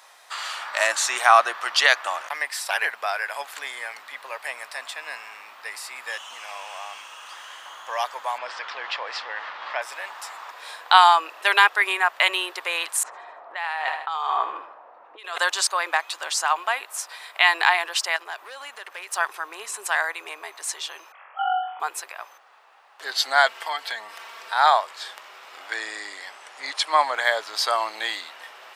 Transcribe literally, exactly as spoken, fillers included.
and see how they project on it. I'm excited about it. Hopefully um, people are paying attention and they see that, you know, um, Barack Obama is the clear choice for president. Um, they're not bringing up any debates that, um, you know, they're just going back to their sound bites. And I understand that really the debates aren't for me since I already made my decision months ago. It's not pointing out the, each moment has its own need.